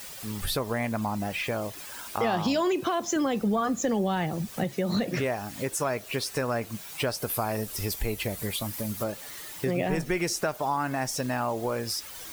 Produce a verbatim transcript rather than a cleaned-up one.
so random on that show. Yeah, um, he only pops in like once in a while, I feel like. Yeah, it's like just to like justify his paycheck or something. But his, his biggest stuff on S N L was